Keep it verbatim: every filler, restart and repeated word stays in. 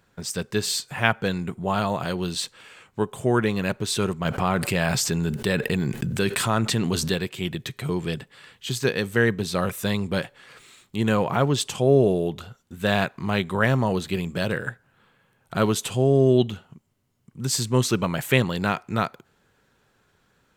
It's that this happened while I was recording an episode of my podcast, and the de- and the content was dedicated to COVID. It's just a, a very bizarre thing, but you know, I was told that my grandma was getting better. I was told, this is mostly by my family, not not